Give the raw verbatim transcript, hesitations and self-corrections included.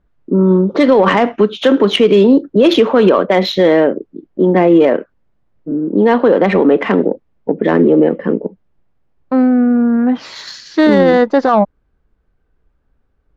嗯，这个我还不真不确定，也许会有，但是应该也，嗯，应该会有，但是我没看过，我不知道你有没有看过。嗯，是这种